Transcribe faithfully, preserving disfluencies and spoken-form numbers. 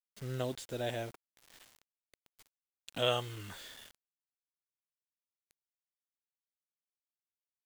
notes that I have. Um,